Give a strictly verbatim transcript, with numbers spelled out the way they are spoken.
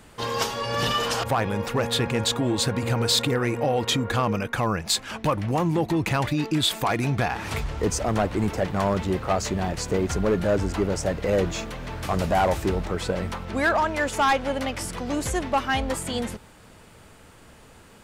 Violent threats against schools have become a scary, all too common occurrence, but one local county is fighting back. It's unlike any technology across the United States, and what it does is give us that edge on the battlefield per se. We're on your side with an exclusive behind the scenes